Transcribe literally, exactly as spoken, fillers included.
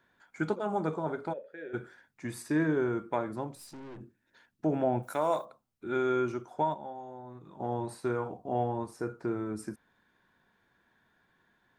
Je suis totalement d'accord avec toi. Après, euh, tu sais, euh, par exemple, si pour mon cas, euh, je crois en, en, ce- en cette, euh, cette